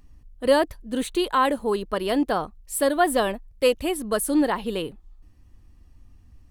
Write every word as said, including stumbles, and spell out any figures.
रथ दृष्टीआड होईपर्यंत सर्व जण तेथेच बसून राहिले.